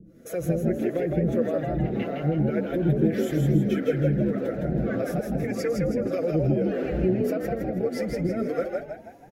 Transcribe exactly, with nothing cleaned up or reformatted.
Essa que vai transformar a humanidade todo trecho sensitivo é muito importante. Essa cresceu em cima da rodovia. Sabe o que ficou se ensinando, né?